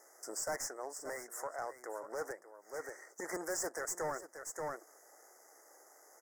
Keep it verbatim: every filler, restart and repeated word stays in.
and sectionals made for outdoor living. You can visit their store in